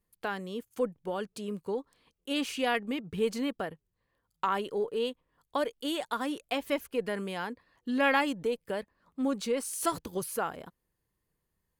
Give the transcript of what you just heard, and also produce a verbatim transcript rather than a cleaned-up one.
Pakistani football team को Asiad में भेजने पर आई ओ ए और ए आई एफ एफ के दरमियान लड़ाई देख कर मुझे सख्त गुस्सा आया।